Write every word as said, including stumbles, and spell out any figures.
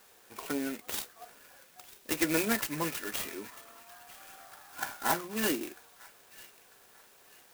like in the next month or two, I really